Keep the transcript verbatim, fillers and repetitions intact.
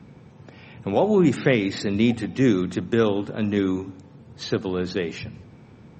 And what will we face and need to do to build a new civilization?